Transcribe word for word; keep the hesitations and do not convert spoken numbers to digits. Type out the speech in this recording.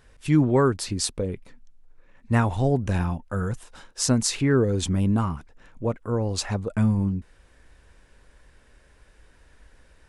Few words he spake. Now hold thou, earth, since heroes may not what earls have owned.